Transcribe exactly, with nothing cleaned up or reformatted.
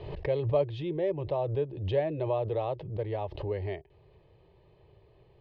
کلباگجی میں متعدد جین نوادرات دریافت ہوئے ہیں۔